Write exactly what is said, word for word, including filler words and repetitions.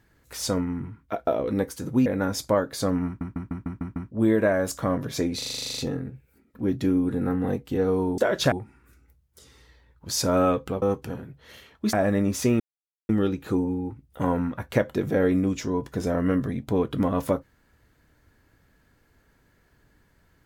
some uh, next to the weed, and I spark some weird ass conversation with dude, and I'm like, yo, start chatting. What's up? Blah, blah, blah. And we and then he seemed really cool. Um, I kept it very neutral because I remember he pulled the motherfucker